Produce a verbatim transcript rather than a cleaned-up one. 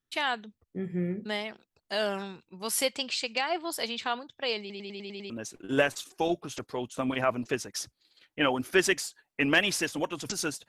chateado, Uhum. né? Ahn, você tem que chegar e você, a gente fala muito para ele, this less focused approach than we have in physics. You know, in physics, in many systems, what does a physicist